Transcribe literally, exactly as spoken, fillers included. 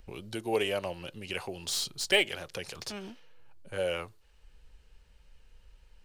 Du går igenom migrationsstegen helt enkelt. Mm. Eh,